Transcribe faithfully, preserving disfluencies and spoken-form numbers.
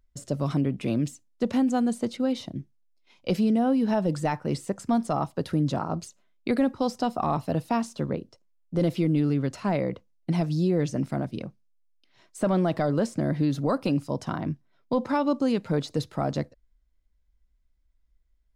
list of one hundred dreams depends on the situation. If you know you have exactly six months off between jobs, you're going to pull stuff off at a faster rate than if you're newly retired and have years in front of you. Someone like our listener who's working full-time will probably approach this project